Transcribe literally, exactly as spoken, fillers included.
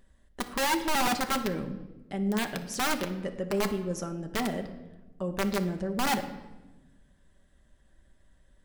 The boy came into the room, and not observing that the baby was on the bed, opened another window.